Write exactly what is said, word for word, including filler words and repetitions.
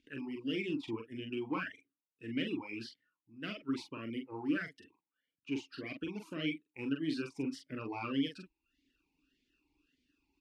and relating to it in a new way. In many ways, not responding or reacting, just dropping the fight and the resistance and allowing it to